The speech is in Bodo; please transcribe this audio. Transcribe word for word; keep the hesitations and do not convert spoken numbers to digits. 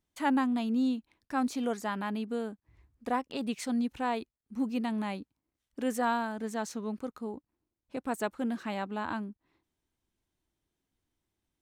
बिथा नांनायनि काउनसिलर जानानैबो ड्राग एडिकसननिफ्राय भुगिनांनाय रोजा रोजा सुबुंफोरखौ हेफाजाब होनो हायाब्ला आं